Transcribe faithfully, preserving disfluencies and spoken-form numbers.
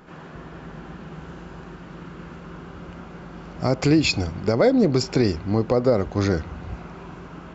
отлично давай мне быстрей мой подарок уже